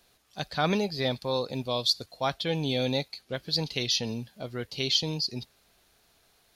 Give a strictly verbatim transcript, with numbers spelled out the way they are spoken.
A common example involves the quaternionic representation of rotations in